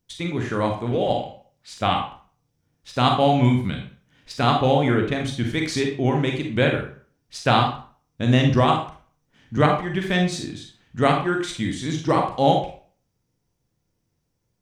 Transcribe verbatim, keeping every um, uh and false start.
Extinguisher off the wall. Stop. Stop all movement. Stop all your attempts to fix it or make it better. Stop and then drop. Drop your defenses. Drop your excuses. Drop all